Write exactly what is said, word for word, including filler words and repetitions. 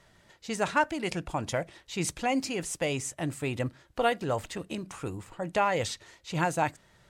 She's a happy little punter, she's plenty of space and freedom, but I'd love to improve her diet. She has access